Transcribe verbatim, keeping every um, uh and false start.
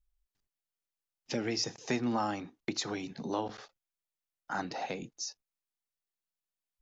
There is a thin line between love and hate.